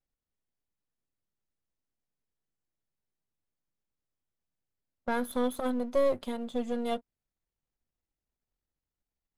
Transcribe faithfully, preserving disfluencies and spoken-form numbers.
Ben son sahnede kendi çocuğunu yak